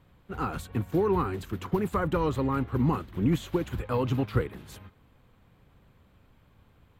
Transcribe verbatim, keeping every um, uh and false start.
us and four lines for twenty-five dollars a line per month when you switch with eligible trade-ins.